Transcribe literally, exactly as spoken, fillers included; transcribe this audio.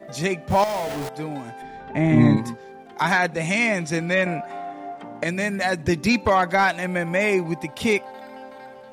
Jake Paul was doing, and mm. I had the hands, and then and then as the deeper I got in M M A with the kick,